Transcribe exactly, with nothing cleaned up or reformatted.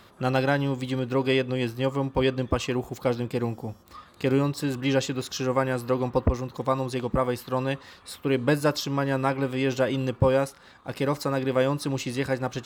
Na nagraniu widzimy drogę jednojezdniową po jednym pasie ruchu w każdym kierunku. Kierujący zbliża się do skrzyżowania z drogą podporządkowaną z jego prawej strony, z której bez zatrzymania nagle wyjeżdża inny pojazd, a kierowca nagrywający musi zjechać naprzeciw